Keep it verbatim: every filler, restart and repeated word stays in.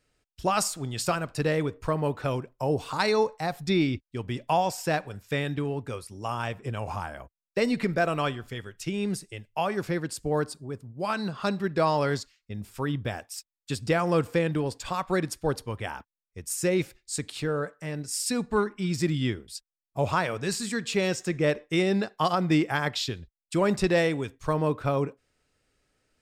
Plus, when you sign up today with promo code Ohio F D, you'll be all set when FanDuel goes live in Ohio. Then you can bet on all your favorite teams in all your favorite sports with one hundred dollars in free bets. Just download FanDuel's top-rated sportsbook app. It's safe, secure, and super easy to use. Ohio, this is your chance to get in on the action. Join today with promo code